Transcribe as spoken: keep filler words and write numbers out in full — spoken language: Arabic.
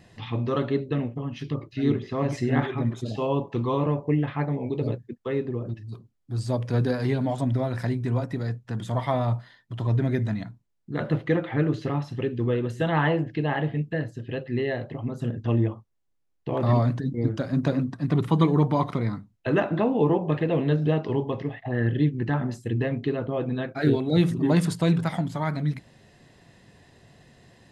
متحضرة جدا وفيها أنشطة كتير، ايوه سواء جدا سياحة، جدا بصراحه. اقتصاد، تجارة، كل حاجة موجودة بقت في دبي دلوقتي. بالظبط بالظبط. ده- هي معظم دول الخليج دلوقتي بقت بصراحه متقدمه جدا يعني. لا تفكيرك حلو الصراحة، سفرية دبي، بس أنا عايز كده، عارف أنت السفريات اللي هي تروح مثلا إيطاليا، تقعد اه انت انت هناك. انت انت, انت بتفضل اوروبا اكتر يعني. لا جو أوروبا كده، والناس بتاعت أوروبا تروح الريف بتاع أمستردام كده، تقعد هناك. ايوه اللايف اللايف ستايل بتاعهم بصراحه جميل